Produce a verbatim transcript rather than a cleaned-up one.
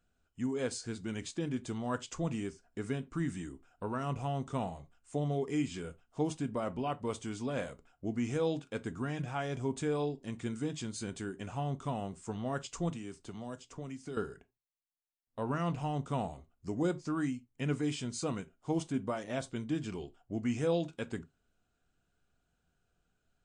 U S has been extended to March twentieth. Event preview. Around Hong Kong, FOMO Asia, hosted by Blockbusters Lab, will be held at the Grand Hyatt Hotel and Convention Center in Hong Kong from March twentieth to March twenty-third. Around Hong Kong, the Web three Innovation Summit, hosted by Aspen Digital, will be held at the